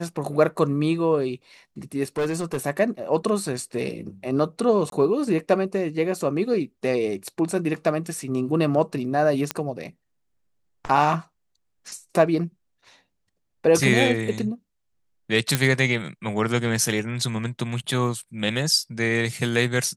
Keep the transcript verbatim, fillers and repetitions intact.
por jugar conmigo y, y después de eso te sacan. Otros, este, en otros juegos directamente llega su amigo y te expulsan directamente sin ningún emote ni nada y es como de, ah, está bien. Pero en Sí, general he de, tenido... de hecho, fíjate que me acuerdo que me salieron en su momento muchos memes de Helldivers